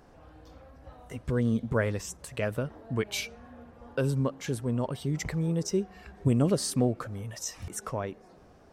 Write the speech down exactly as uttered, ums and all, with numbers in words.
they bring Braillists together, which, as much as we're not a huge community, we're not a small community. It's quite